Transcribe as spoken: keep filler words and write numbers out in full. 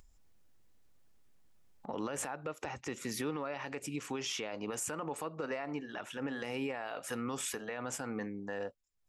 والله ساعات بفتح التلفزيون واي حاجه تيجي في وشي يعني، بس انا بفضل يعني الافلام اللي هي في النص، اللي هي مثلا من